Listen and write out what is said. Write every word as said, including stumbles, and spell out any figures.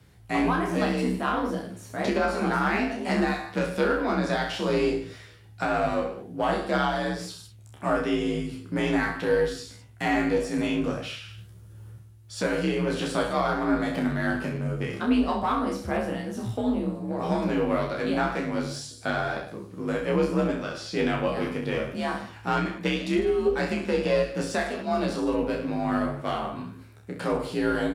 And one is in like two thousands, right? two thousand nine, yeah. And that the third one is actually uh, white guys are the main actors, and it's in English. So he was just like, oh, I want to make an American movie. I mean, Obama is president. It's a whole new world. A whole new world, and yeah. nothing was, uh, li- it was limitless, you know, what yeah. we could do. Yeah. Um, they do, I think they get, the second one is a little bit more of um, coherent.